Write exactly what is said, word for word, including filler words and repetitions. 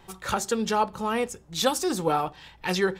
custom job clients just as well as your